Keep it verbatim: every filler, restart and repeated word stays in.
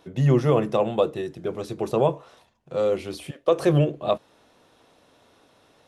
billes au jeu, hein, littéralement, bah, t'es, t'es bien placé pour le savoir. Euh, je suis pas très bon à